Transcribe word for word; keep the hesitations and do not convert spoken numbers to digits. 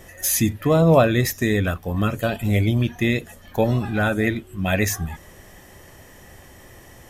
Situado al este de la comarca en el límite con la del Maresme.